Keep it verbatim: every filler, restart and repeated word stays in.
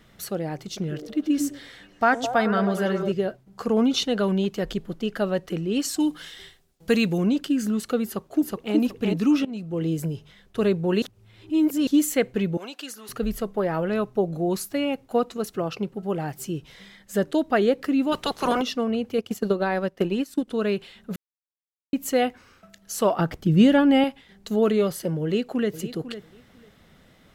psoriatični artritis, pač pa imamo zaradi kroničnega vnetja, ki poteka v telesu, pri bolnikih z luskavico kup enih pridruženih bolezni, torej bolezni, ki se pri bolnikih z luskavico pojavljajo pogosteje kot v splošni populaciji. Zato pa je krivo to kronično vnetje, ki se dogaja v telesu, torej vlaknice so aktivirane, tvorijo se molekule citokina.